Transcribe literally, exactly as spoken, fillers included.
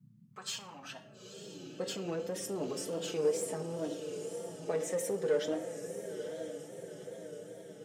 Почему же? Почему это снова случилось со мной? Пальцы судорожно